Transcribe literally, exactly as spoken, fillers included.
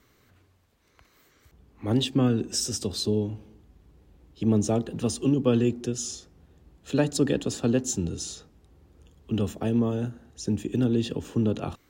Manchmal ist es doch so, jemand sagt etwas Unüberlegtes, vielleicht sogar etwas Verletzendes und auf einmal sind wir innerlich auf hundertacht.